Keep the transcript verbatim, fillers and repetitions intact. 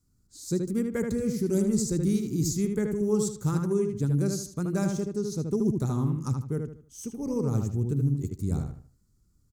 ستمہ پیٹھ شُراہمہِ صدی عیسوی پیٹھ اوس خانواہٕچ جنگس پندہ شیتھ تہٕ ستووُہ تام اتھ پیٹھ سکورو راجپوتن ہُنٛد اختیار۔